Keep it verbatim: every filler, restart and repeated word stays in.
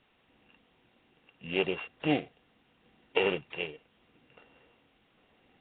y eres tú el que